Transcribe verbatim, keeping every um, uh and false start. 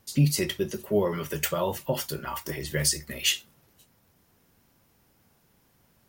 disputed with the Quorum of the Twelve often after his resignation.